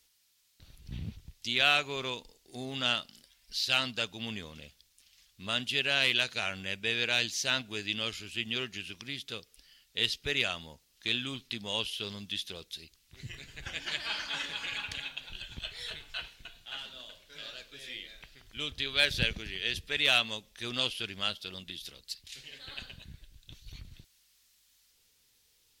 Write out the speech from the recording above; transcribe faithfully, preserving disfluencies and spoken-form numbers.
Ti auguro una santa comunione. Mangerai la carne e beverai il sangue di nostro Signore Gesù Cristo e speriamo che l'ultimo osso non ti strozzi. Ah no, era così. L'ultimo verso era così. E speriamo che un osso rimasto non ti strozzi.